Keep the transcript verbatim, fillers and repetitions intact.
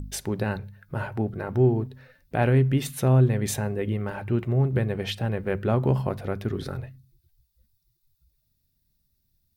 بودن محبوب نبود، برای بیست سال نویسندگی محدود موند به نوشتن وبلاگ و خاطرات روزانه.